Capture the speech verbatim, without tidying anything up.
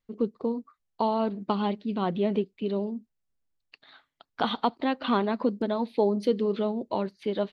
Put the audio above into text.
खुद को, और बाहर की वादियां देखती रहूं। कहा- अपना खाना खुद बनाऊं, फोन से दूर रहूं और सिर्फ